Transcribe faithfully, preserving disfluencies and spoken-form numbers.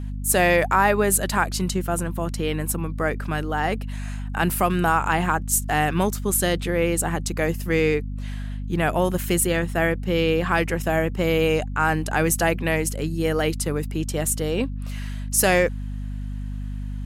So I was attacked in two thousand fourteen and someone broke my leg. And from that, I had uh, multiple surgeries. I had to go through, you know, all the physiotherapy, hydrotherapy, and I was diagnosed a year later with P T S D. So